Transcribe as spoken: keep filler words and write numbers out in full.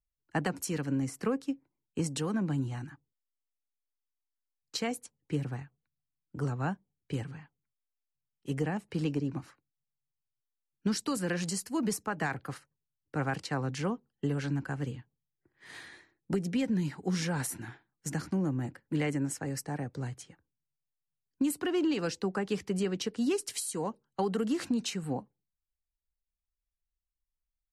Адаптированные строки из Джона Баньяна. Часть первая. Глава первая. Игра в пилигримов. «Ну что за Рождество без подарков?» — проворчала Джо, лежа на ковре. «Быть бедной ужасно», — вздохнула Мэг, глядя на свое старое платье. «Несправедливо, что у каких-то девочек есть все, а у других ничего».